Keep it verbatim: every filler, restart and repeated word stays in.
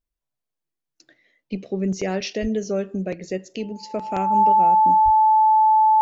Die Provinzialstände sollten bei Gesetzgebungsverfahren beraten.